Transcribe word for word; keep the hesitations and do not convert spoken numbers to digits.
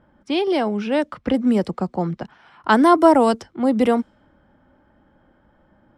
деле уже к предмету какому-то. А наоборот, мы берем